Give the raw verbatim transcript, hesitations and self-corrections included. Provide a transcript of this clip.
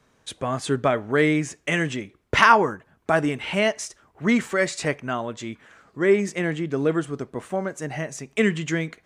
Sponsored by Raze Energy. Powered by the enhanced refresh technology, Raze Energy delivers with a performance-enhancing energy drink